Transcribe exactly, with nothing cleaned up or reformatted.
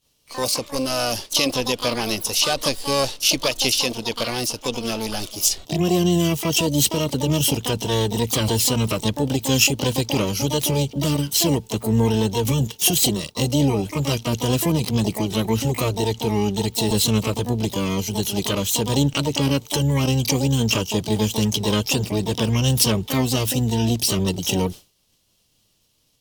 că o să pună centre de permanență. Și iată că și pe acest centru de permanență tot dumnealui l-a închis. Primăria Nenea face disperate demersuri către Direcția de Sănătate Publică și Prefectura Județului, dar se luptă cu murile de vânt, susține edilul. Contactat telefonic, medicul Dragoș Luca, directorul Direcției de Sănătate Publică a Județului Caraș-Severin, a declarat că nu are nicio vină în ceea ce privește închiderea centrului de permanență, cauza fiind lipsa medicilor.